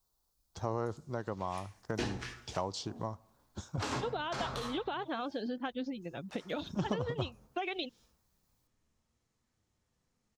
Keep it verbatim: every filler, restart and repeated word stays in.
他会那个吗？跟你调情吗？你就把他当，你就把他想象成是他就是你的男朋友，他就是你在跟你。